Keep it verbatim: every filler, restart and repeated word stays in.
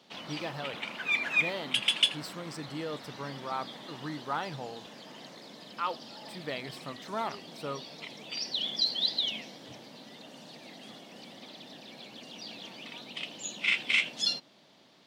He got hella. Then he swings a deal to bring Rob Reed Reinhold out to Vegas from Toronto. So